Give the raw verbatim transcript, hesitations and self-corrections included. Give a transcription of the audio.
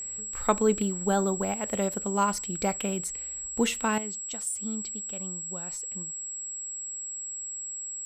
Probably be well aware that over the last few decades, bushfires just seem to be getting worse and worse.